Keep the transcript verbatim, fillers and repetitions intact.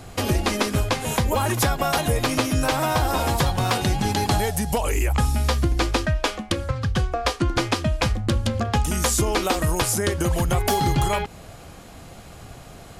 Eddie Boy Qui sont la rosée de Monaco le grand.